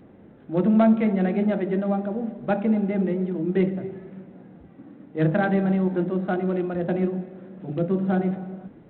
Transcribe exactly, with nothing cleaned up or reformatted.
mootummaan keenya nageenyaaf ejjennoo waan qabuuf bakki hin deemne hin jiru hin beektan. Eertiraa deemanii hooggantoota isaanii waliin mari'ataniiru. Hooggantoota isaaniif